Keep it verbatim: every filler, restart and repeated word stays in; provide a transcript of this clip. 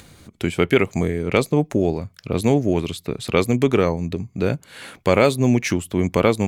То есть, во-первых, мы разного пола, разного возраста, с разным бэкграундом, да, по-разному чувствуем, по-разному